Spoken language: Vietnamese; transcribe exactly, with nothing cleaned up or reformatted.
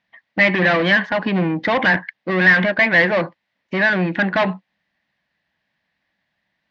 ngay từ đầu nhá. Sau khi mình chốt là ừ làm theo cách đấy rồi thì là mình phân công.